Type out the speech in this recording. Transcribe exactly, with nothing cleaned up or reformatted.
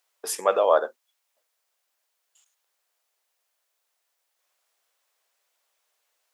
acima da hora.